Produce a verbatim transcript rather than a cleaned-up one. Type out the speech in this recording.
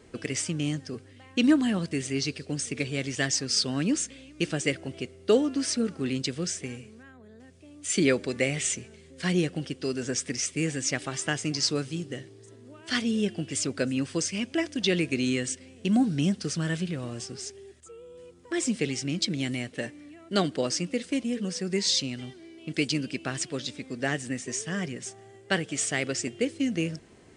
o crescimento, e meu maior desejo é que consiga realizar seus sonhos e fazer com que todos se orgulhem de você. Se eu pudesse, faria com que todas as tristezas se afastassem de sua vida. Faria com que seu caminho fosse repleto de alegrias e momentos maravilhosos. Mas, infelizmente, minha neta, não posso interferir no seu destino, impedindo que passe por dificuldades necessárias para que saiba se defender